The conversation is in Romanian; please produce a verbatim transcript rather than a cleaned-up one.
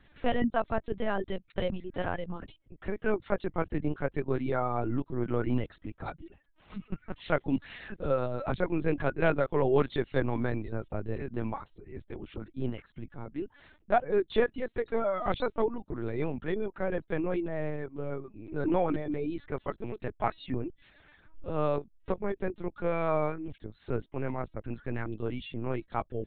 diferența față de alte premii literare mari? Cred că face parte din categoria lucrurilor inexplicabile. Așa cum, așa cum se încadrează acolo orice fenomen din ăsta de, de masă. Este ușor inexplicabil, dar cert este că așa stau lucrurile. E un premiu care pe noi ne, nouă ne, ne iscă foarte multe pasiuni, tocmai pentru că, nu știu, să spunem asta, pentru că ne-am dorit și noi ca